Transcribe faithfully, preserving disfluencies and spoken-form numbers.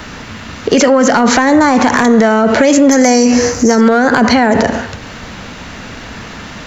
It was a fine night, and presently the moon appeared.